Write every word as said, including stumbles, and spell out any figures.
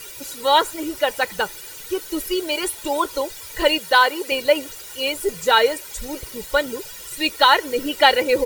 ਵਿਸ਼ਵਾਸ ਨਹੀਂ ਕਰ ਸਕਦਾ ਕਿ ਤੁਸੀਂ ਮੇਰੇ ਸਟੋਰ ਤੋਂ ਖਰੀਦਦਾਰੀ ਦੇ ਲਈ ਇਸ ਜਾਇਜ਼ ਛੂਟ ਕੂਪਨ ਨੂੰ ਸਵੀਕਾਰ ਨਹੀਂ ਕਰ ਰਹੇ ਹੋ।